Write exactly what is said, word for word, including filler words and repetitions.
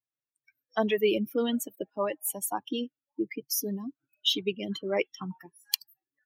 Under the influence of the poet Sasaki Yukitsuna, she began to write tanka.